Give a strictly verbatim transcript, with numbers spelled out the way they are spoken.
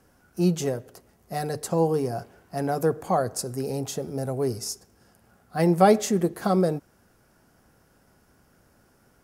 Egypt, Anatolia, and other parts of the ancient Middle East. I invite you to come and